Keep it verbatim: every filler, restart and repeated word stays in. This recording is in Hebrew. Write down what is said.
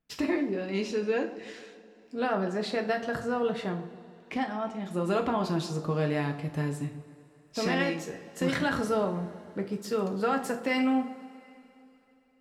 שתי מיליון איש הזה. לא, אבל זה שידעת לחזור לשם. כן, אמרתי לחזור. זה לא פעם ראשונה שזה קורה לי, הקטע הזה. זאת אומרת, צריך לחזור. בקיצור, זו הצעתנו.